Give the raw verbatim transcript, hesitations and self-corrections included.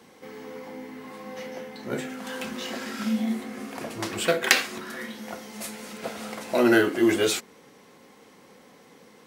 Right. One sec. What I'm going to use this